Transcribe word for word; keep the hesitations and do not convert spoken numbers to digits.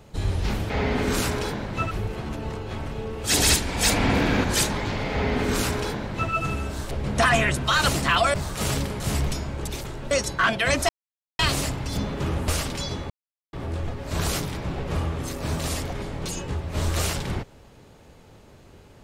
Dire's bottom tower is under attack.